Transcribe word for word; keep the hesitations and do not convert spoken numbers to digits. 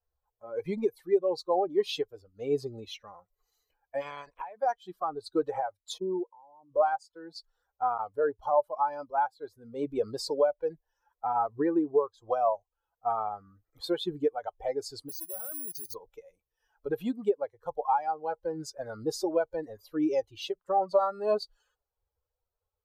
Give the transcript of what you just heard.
Uh, if you can get three of those going, your ship is amazingly strong. And I've actually found it's good to have two ion blasters, uh, very powerful ion blasters, and then maybe a missile weapon. Uh, really works well, um, especially if you get like a Pegasus missile. The Hermes is okay. But if you can get like a couple ion weapons and a missile weapon and three anti-ship drones on this,